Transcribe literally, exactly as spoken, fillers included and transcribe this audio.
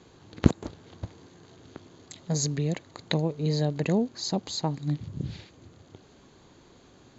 сбер кто изобрел сапсаны